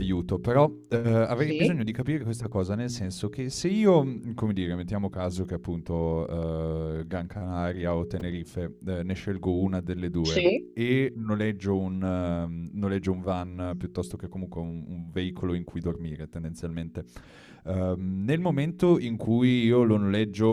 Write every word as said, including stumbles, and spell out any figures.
aiuto, però eh, avrei sì. bisogno di capire questa cosa, nel senso che se io, come dire, mettiamo caso che appunto eh, Gran Canaria o Tenerife, eh, ne scelgo una delle due sì. e noleggio un, uh, noleggio un van piuttosto che comunque un, un veicolo in cui dormire tendenzialmente. Uh, nel momento in cui io lo noleggio